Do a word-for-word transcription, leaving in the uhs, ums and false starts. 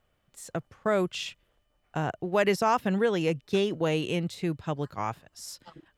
approach uh, what is often really a gateway into public office.